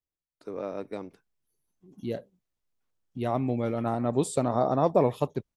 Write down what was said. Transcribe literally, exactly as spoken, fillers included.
تبقى جامدة. يا يا عم وماله، انا انا بص، انا ه- انا هفضل على الخط